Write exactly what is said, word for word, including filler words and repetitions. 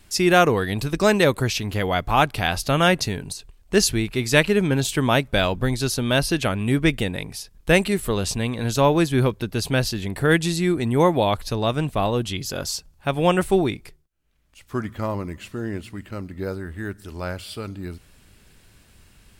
C dot org and to the Glendale Christian K Y podcast on iTunes. This week, Executive Minister Mike Bell brings us a message on new beginnings. Thank you for listening, and as always, we hope that this message encourages you in your walk to love and follow Jesus. Have a wonderful week. It's a pretty common experience. We come together here at the last Sunday of